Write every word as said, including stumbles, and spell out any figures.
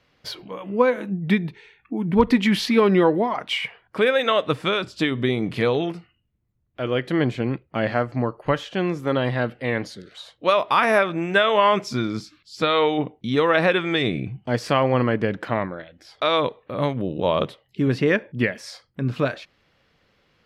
So what did what did you see on your watch? Clearly not the first two being killed. I'd like to mention, I have more questions than I have answers. Well, I have no answers, so you're ahead of me. I saw one of my dead comrades. Oh, oh, what? He was here? Yes. In the flesh?